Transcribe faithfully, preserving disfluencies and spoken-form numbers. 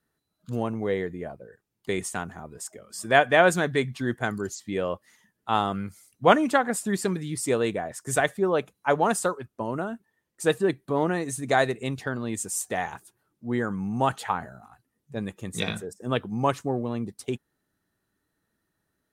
one way or the other based on how this goes. So that, that was my big Drew Pember spiel. Um, why don't you talk us through some of the U C L A guys? Because I feel like I want to start with Bona, because I feel like Bona is the guy that internally as a staff we are much higher on than the consensus, yeah. and like much more willing to take